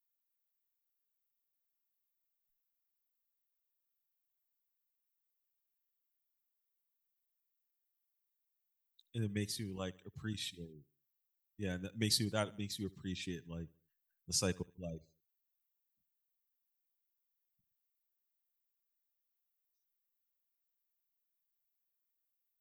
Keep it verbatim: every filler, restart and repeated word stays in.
And it makes you, like, appreciate yeah, and that makes you that makes you appreciate, like, the cycle of life.